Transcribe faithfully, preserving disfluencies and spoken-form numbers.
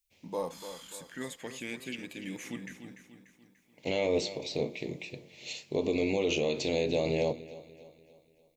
Bah, pff, c'est plus un sport qui m'était, je m'étais mis au foot du coup. Ah ouais, c'est pour ça, ok, ok. Ouais, bah même moi, là, j'ai arrêté l'année dernière.